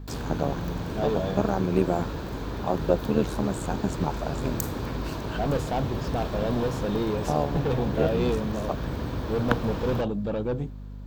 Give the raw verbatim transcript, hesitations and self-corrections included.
حاجة واحدة، ايوه ايوه. فبضطر أعمل إيه بقى، أقعد بقى طول الخمس ساعات أسمع في أغاني. خمس ساعات بتسمع في اغاني يسا؟ ليه يسا؟ آه والله انت بجد ايه م- ف ودنك مطربة للدرجة دي؟